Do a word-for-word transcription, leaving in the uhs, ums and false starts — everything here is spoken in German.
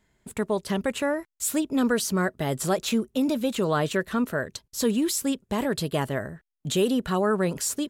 Comfortable temperature? Sleep Number Smart Beds let you individualize your comfort, so you sleep better together. J D Power ranks Sleep